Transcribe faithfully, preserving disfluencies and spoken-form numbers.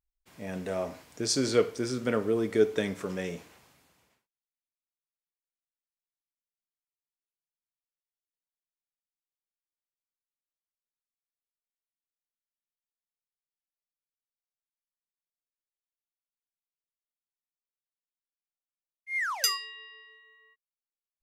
And uh, this is a this has been a really good thing for me.